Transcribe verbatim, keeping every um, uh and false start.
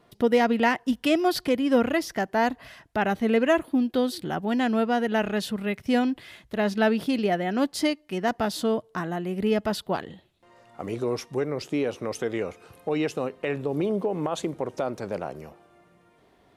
de Ávila y que hemos querido rescatar para celebrar juntos la buena nueva de la resurrección tras la vigilia de anoche que da paso a la alegría pascual. Amigos, buenos días nos de Dios. Hoy es el domingo más importante del año.